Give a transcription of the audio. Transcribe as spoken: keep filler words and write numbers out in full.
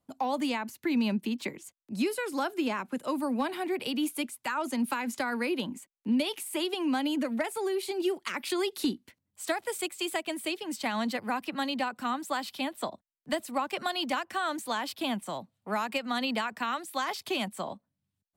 all the app's premium features. Users love the app with over one hundred eighty-six thousand five-star ratings. Make saving money the resolution you actually keep. Start the sixty-second savings challenge at rocketmoney.com slash cancel. That's rocketmoney.com slash cancel. rocketmoney.com slash cancel.